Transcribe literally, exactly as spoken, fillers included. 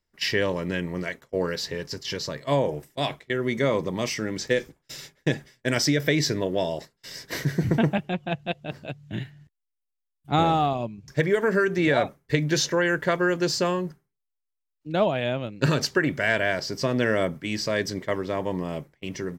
chill, and then when that chorus hits, it's just like, oh fuck, here we go, the mushrooms hit and I see a face in the wall. um have you ever heard the uh, Pig Destroyer cover of this song? No, I haven't. Oh, it's pretty badass. It's on their uh, B-sides and covers album, uh, Painter of